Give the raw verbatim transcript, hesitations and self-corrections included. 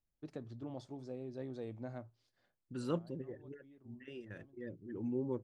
البيت كانت بتديله مصروف زي زيه زي ابنها، فمع بالظبط. ان هي هو هي كبير هي وبيصرف عليها من هي الامومه